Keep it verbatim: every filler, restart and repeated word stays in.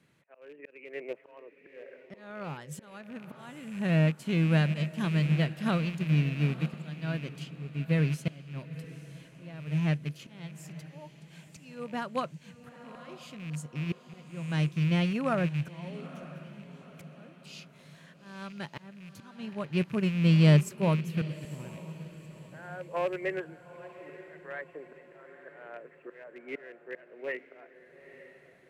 He's got to get in the final two. All right, so I've invited her to um, come and uh, co-interview you because I know that she would be very sad not to be able to have the chance to talk to you about what preparations you, that you're making. Now, you are a gold coach. Um, um, tell me what you're putting the uh, squad through. Um, oh, the minute preparations have been done uh, throughout the year and throughout the week. But